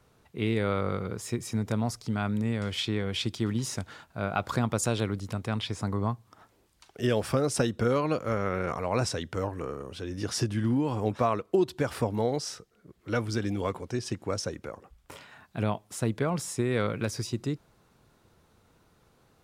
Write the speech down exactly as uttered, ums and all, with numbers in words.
Et euh, c'est, c'est notamment ce qui m'a amené chez, chez Keolis, euh, après un passage à l'audit interne chez Saint-Gobain. Et enfin, SciPearl. Euh, alors là, SciPearl, euh, j'allais dire, c'est du lourd. On parle haute performance. Là, vous allez nous raconter, c'est quoi SciPearl ? Alors, SciPearl, c'est euh, la société